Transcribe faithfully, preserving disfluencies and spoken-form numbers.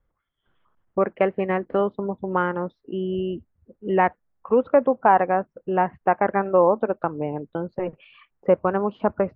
porque al final todos somos humanos y la cruz que tú cargas la está cargando otro también. Entonces se pone mucha presión